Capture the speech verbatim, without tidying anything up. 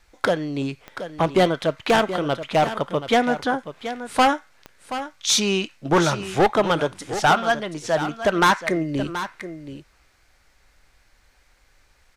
ny mpampianatra mpikaroka na mpikaroka mpampianatra fa tsy mbola mivoaka mandraky zany zany anisan'ny tanaky ny